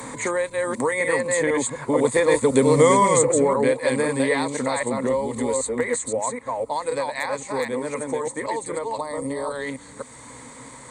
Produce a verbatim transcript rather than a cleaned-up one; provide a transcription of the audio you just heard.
bring it into within the, the moon's orbit, and then the astronauts will go do a spacewalk onto that asteroid. And then, of course, the ultimate plan here